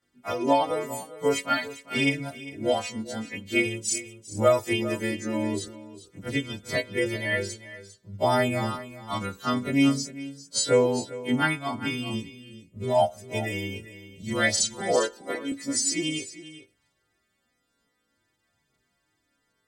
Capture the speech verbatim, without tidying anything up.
A lot of pushback in Washington against wealthy individuals, in particular tech billionaires, buying up other companies. So it might not be blocked in a U S court, but you can see